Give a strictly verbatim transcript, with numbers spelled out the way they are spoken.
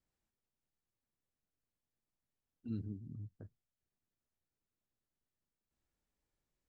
Mhm, ok.